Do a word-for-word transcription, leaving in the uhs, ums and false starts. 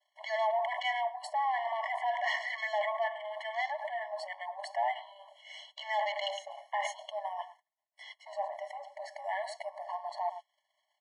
Yo lo hago porque me gusta, no me hace falta hacerme la ropa ni mucho menos, pero no sé, me gusta y, y me apetece. Así que nada, si os apetece, pues quedaros que empezamos a